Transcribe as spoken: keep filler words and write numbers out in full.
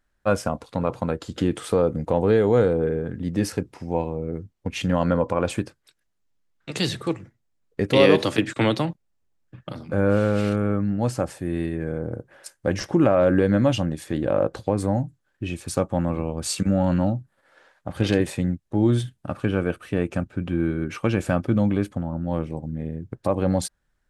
Ah, c'est important d'apprendre à kicker et tout ça. Donc en vrai, ouais, euh, l'idée serait de pouvoir euh, continuer hein, même par la suite. Ok, c'est cool. Et toi Et euh, t'en alors? fais depuis combien de temps? Ah, Euh, moi, ça fait. euh, Bah, du coup, la- le M M A, j'en ai fait il y a trois ans. J'ai fait ça pendant genre six mois, un an. Après, j'avais ok. fait une pause. Après, j'avais repris avec un peu de. Je crois que j'avais fait un peu d'anglaise pendant un mois, genre, mais pas vraiment.